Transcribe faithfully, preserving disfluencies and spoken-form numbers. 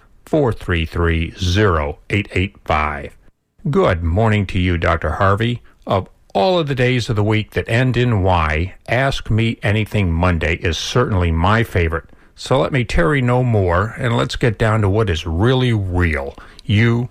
four three three, zero eight eight five. Good morning to you, Doctor Harvey. Of all of the days of the week that end in Y, Ask Me Anything Monday is certainly my favorite. So let me tarry no more, and let's get down to what is really real. You